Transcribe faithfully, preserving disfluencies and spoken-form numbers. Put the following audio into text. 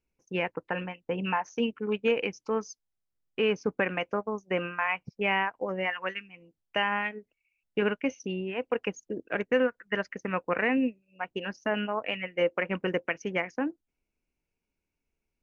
Ya, totalmente. Y más si incluye estos eh, supermétodos de magia o de algo elemental. Yo creo que sí, ¿eh? Porque es- ahorita de lo- de los que se me ocurren, imagino estando en el de, por ejemplo, el de Percy Jackson,